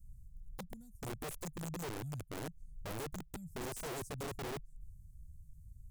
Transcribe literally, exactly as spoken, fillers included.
আপোনাক সন্তুষ্ট কৰিবলৈ নোৱাৰাকৈ নিৰাপত্তাৰ সমস্যা হৈছে বুলি